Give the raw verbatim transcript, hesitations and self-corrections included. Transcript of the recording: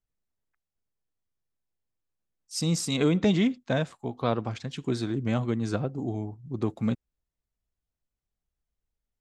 Sim, sim, eu entendi, né? Ficou claro bastante coisa ali, bem organizado o, o documento.